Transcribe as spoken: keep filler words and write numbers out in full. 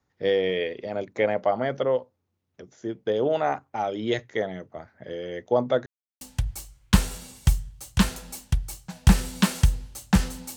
eh, en el kenepámetro de una a diez kenepas. Eh, ¿Cuántas